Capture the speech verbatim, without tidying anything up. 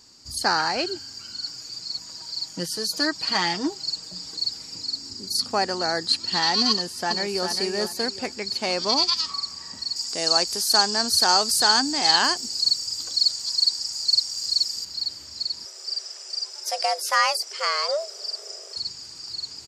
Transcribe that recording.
side. This is their pen. It's quite a large pen. In the center, you'll see this, their picnic table. They like to sun themselves on that. It's a good size pen.